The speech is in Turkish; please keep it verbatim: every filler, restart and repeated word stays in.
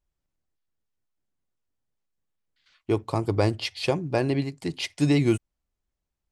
Yok kanka ben çıkacağım. Benle birlikte çıktı diye göz.